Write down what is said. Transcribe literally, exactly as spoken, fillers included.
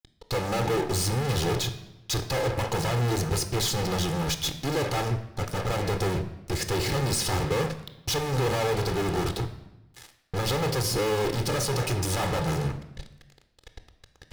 to mogą zmierzyć, czy to opakowanie jest bezpieczne dla żywności. Ile tam tak naprawdę tej, tych, tej chemii z farby przemigrowało do tego jogurtu. Możemy to z, i teraz są takie dwa badania.